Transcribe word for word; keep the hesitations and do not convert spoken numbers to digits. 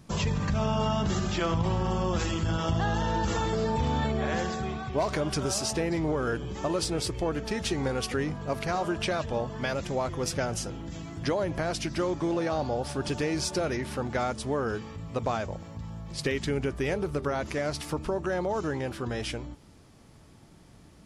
Come and join us. Welcome to the Sustaining Word, a listener-supported teaching ministry of Calvary Chapel, Manitowoc, Wisconsin. Join Pastor Joe Guglielmo for today's study from God's Word, the Bible. Stay tuned at the end of the broadcast for program ordering information.